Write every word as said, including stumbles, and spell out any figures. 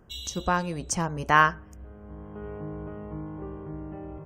주방이 위치합니다.